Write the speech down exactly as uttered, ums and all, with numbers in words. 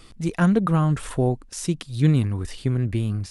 The underground folk seek union with human beings